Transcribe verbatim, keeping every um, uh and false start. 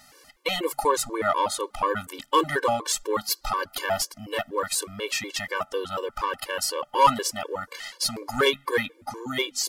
And, of course, we are also part of the Underdog Sports Podcast Network, so make sure you check out those other podcasts on this network. Some great, great, great